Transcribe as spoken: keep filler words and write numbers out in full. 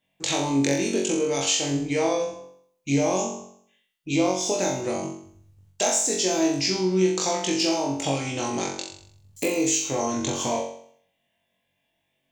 توانگری به تو ببخشم یا یا یا خودم را. دست جنگجو روی کارت جام پایین آمد. عشق را انتخاب.